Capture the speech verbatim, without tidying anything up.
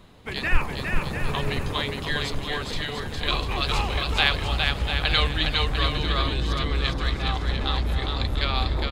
But now, now, now, I'll be playing Gears of War two or two. That one, I know Reno Drum is doing it right now. I feel like, uh,